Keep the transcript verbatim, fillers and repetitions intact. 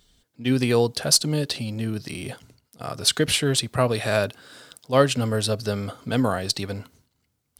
knew the Old Testament. He knew the uh, the scriptures. He probably had large numbers of them memorized even.